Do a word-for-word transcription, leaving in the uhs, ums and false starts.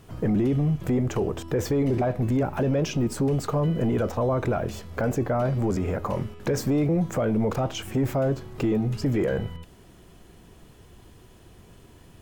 Im Leben wie im Tod. Deswegen begleiten wir alle Menschen, die zu uns kommen, in ihrer Trauer gleich. Ganz egal, wo sie herkommen. Deswegen, für eine demokratische Vielfalt, gehen Sie wählen.